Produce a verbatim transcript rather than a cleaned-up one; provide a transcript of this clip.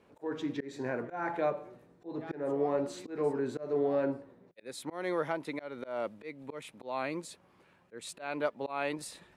Unfortunately, Jason had a backup, pulled a pin on one, slid over to his other one. This morning we're hunting out of the big bush blinds. They're stand-up blinds,